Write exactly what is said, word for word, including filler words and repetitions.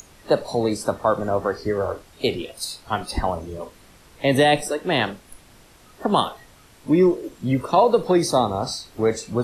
the police department over here are idiots, I'm telling you. And Zach's like, ma'am, come on. We, you called the police on us, which was